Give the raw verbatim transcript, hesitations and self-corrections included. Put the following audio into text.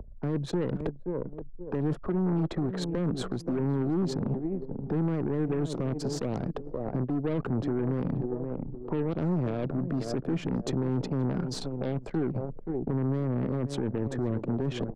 I observed that if putting me to expense was the only reason, they might lay those thoughts aside and be welcome to remain, for what I had would be sufficient to maintain us, all three, in a manner answerable to our condition.